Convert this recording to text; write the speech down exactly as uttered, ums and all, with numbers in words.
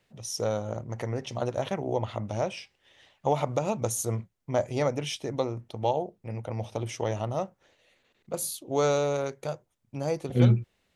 بس آه، ما كملتش معاه للاخر، وهو ما حبهاش. هو حبها بس ما هي ما قدرتش تقبل طباعه لانه كان مختلف شويه عنها. بس ونهايه الفيلم حلو.